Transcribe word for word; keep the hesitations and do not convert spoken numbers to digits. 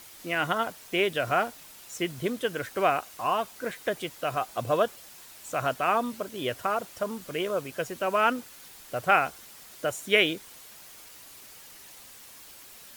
राज्ञ्याः तेजः सिद्धिं च दृष्ट्वा आकृष्टचित्तः अभवत्। सः तां प्रति यथार्थं प्रेम विकसितवान् तथा तस्यै